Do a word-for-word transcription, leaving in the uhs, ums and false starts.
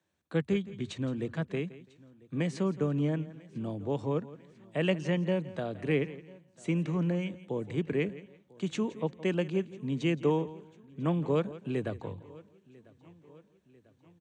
ᱠᱟᱹᱴᱤᱡ ᱵᱤᱪᱷᱱᱟᱹᱣ ᱞᱮᱠᱟᱛᱮ, ᱢᱮᱥᱮᱰᱳᱱᱤᱭᱟᱱ ᱱᱳᱣᱵᱚᱦᱚᱨ ᱟᱞᱮᱠᱡᱟᱱᱰᱟᱨ ᱫᱟ ᱜᱨᱮᱴ ᱥᱤᱱᱫᱷᱩ ᱱᱟᱹᱭ ᱵᱚᱼᱰᱷᱤᱯ ᱨᱮ ᱠᱤᱪᱷᱩ ᱚᱠᱛᱮ ᱞᱟᱹᱜᱤᱫ ᱱᱤᱡᱮ ᱫᱚ ᱱᱚᱝᱜᱚᱨ ᱞᱮᱫᱟᱠᱚ ᱾